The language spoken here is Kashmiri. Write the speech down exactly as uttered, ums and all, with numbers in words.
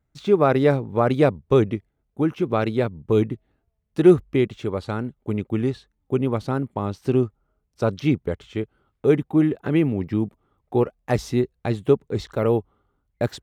یہِ چھِ واریاہ واریاہ بٔڑۍ کُلۍ چھِ واریاہ بٔڑۍ تٕرٛہ پیٹہِ چھِ وَسان کُنہِ کُلِس کُنہِ وَسان پانٛژھ تٕرٛہ ژَتجی پیٚٹہِ چھِ أڑۍ کُلۍ اَمے موٗجوٗب کوٚر اَسہِ اَسہِ دوٚپ أسۍ کَرو ایٚکس